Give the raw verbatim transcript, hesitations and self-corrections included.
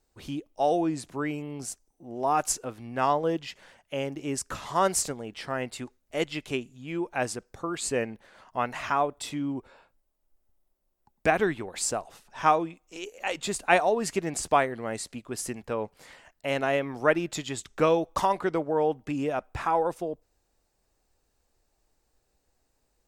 He always brings lots of knowledge and is constantly trying to educate you as a person on how to better yourself. How I just I always get inspired when I speak with Sinto, and I am ready to just go conquer the world, be a powerful